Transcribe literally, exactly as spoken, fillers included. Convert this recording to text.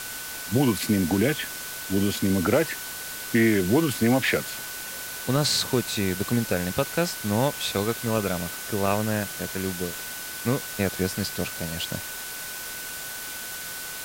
будут с ним гулять, будут с ним играть и будут с ним общаться. У нас хоть и документальный подкаст, но все как в мелодрамах. Главное — это любовь. Ну и ответственность тоже, конечно.